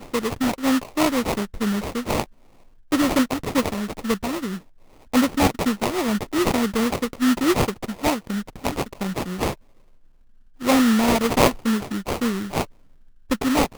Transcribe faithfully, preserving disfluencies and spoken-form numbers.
it is not one quarter so pernicious. It is an exercise to the body, and if not too violent, is, I dare say, conducive to health and its consequences. Run mad as often as you choose, but do not